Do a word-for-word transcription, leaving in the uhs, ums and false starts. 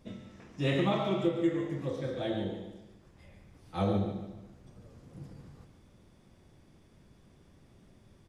যে একমাত্র জনপ্রিয় ব্যক্তি পুরস্কার পাইব আৰু